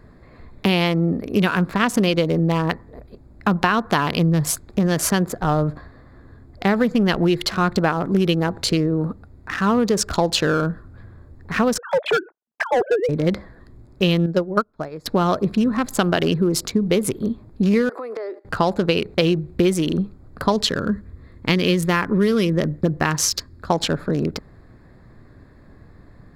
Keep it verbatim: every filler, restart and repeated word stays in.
And, you know, I'm fascinated in that, about that in the, in the sense of everything that we've talked about leading up to how does culture, how is culture cultivated in the workplace? Well, if you have somebody who is too busy, you're going to cultivate a busy culture. And is that really the, the best culture for you to